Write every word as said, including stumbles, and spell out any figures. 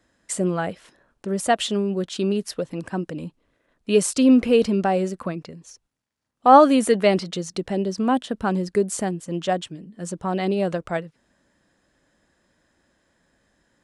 in life, the reception which he meets with in company, the esteem paid him by his acquaintance. All these advantages depend as much upon his good sense and judgment as upon any other part of it.